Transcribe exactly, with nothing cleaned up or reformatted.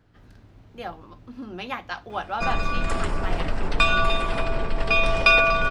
เดี๋ยวไม่อยากจะอวดว่าแบบที่ผ่านไปอะ